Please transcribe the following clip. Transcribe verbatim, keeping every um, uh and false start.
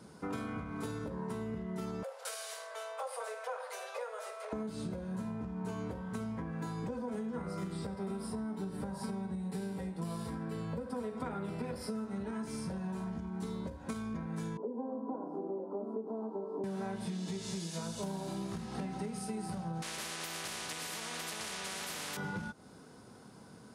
Enfant des parcs, gamin des plages, devant les minces châteaux de sable façonnés de mes doigts, de ton épargne personne n'est la seule. Là tu me défiles à haut, près des saisons.